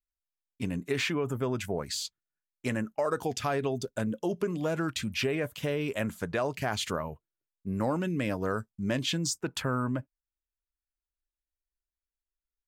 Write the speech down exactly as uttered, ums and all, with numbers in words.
in an issue of the Village Voice, in an article titled An Open Letter to J F K and Fidel Castro, Norman Mailer mentions the term